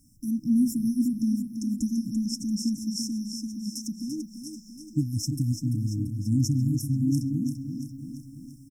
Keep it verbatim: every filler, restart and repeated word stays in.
En nu vragen ze daar ja, als je kijkt naar de duurzaamheid van Nederland,